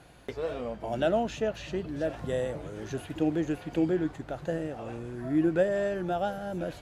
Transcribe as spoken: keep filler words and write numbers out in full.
En allant chercher de la bière, je suis tombé, je suis tombé le cul par terre, une belle m'a ramassé.